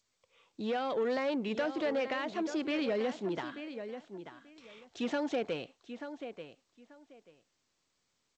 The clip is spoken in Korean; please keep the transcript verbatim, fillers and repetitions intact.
이어 온라인 리더 수련회가 삼십 일 열렸습니다. 기성세대, 기성세대, 기성세대.